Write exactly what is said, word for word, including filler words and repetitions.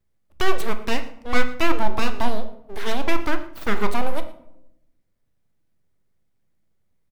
ଝଟା ମାଟି ବୁଦା ଦେଇ ଧାଇଁବା ତ ସହଜ ନୁହେଁ।